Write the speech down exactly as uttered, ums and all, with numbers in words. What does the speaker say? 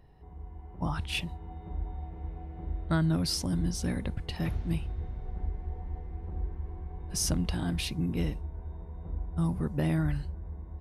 watching. I know Slim is there to protect me. But sometimes she can get overbearing.